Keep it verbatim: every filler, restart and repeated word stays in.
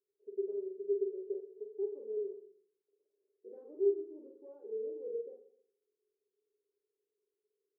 C'était pas un épisode de podcast pour ça quand même. Et bien regarde autour de toi le nombre de personnes